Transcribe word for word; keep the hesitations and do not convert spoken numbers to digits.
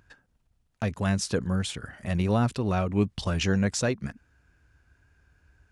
I glanced at Mercer, and he laughed aloud with pleasure and excitement.